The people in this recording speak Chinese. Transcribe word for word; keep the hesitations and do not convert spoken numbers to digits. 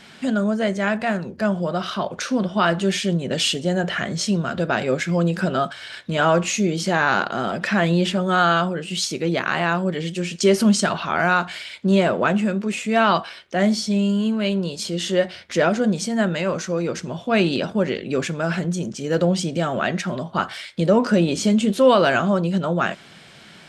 确能够在家干干活的好处的话，就是你的时间的弹性嘛，对吧？有时候你可能你要去一下呃看医生啊，或者去洗个牙呀，或者是就是接送小孩儿啊，你也完全不需要担心，因为你其实只要说你现在没有说有什么会议或者有什么很紧急的东西一定要完成的话，你都可以先去做了，然后你可能晚。